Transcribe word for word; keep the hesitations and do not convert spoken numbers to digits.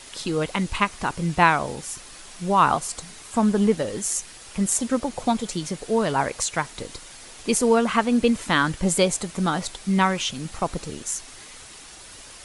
cured and packed up in barrels, whilst from the livers considerable quantities of oil are extracted, this oil having been found possessed of the most nourishing properties.